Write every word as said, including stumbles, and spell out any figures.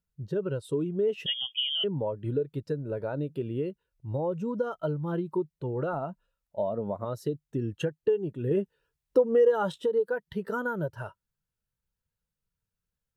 जब रसोई में श्रीमान ने मॉड्यूलर किचन लगाने के लिए मौजूदा अलमारी को तोड़ा और वहाँ से तिलचट्टे निकले तो मेरे आश्चर्य का ठिकाना न था।